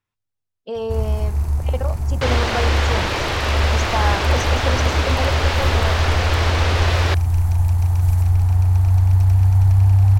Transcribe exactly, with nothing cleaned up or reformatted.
Eh, pero sí tenemos varias opciones. Está, pues, pues, pero es que sí tengo la plataforma.